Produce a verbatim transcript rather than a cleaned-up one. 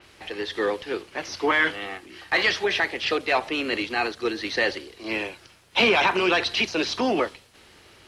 after this girl, too. That's square. Yeah. I just wish I could show Delphine that he's not as good as he says he is. Yeah. Hey, I happen to know he likes cheats on his schoolwork.